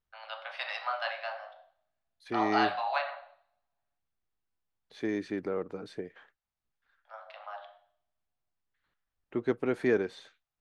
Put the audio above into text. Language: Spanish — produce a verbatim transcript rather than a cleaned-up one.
El mundo prefiere mandar y ganar. A- Sí, Algo bueno. sí, sí, la verdad, sí. No, qué mal. ¿Tú qué prefieres?